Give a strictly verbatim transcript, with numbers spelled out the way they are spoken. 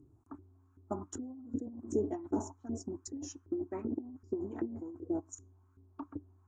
Am Turm befinden sich ein Rastplatz mit Tisch und Bänken sowie ein Grillplatz.